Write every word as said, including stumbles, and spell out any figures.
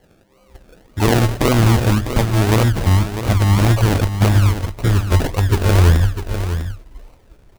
Lord Stanley and Admiral Ramsey are the major economic activities of the area.